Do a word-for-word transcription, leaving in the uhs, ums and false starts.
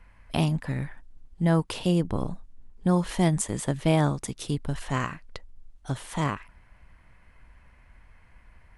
anchor, no cable, no fences avail to keep a fact a fact.